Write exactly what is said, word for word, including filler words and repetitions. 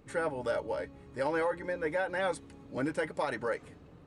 travel that way. The only argument they got now is when to take a potty break.